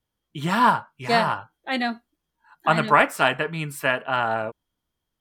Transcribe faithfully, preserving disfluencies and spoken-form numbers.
Yeah, yeah. Yeah, I know. On I the know. bright side, that means that uh,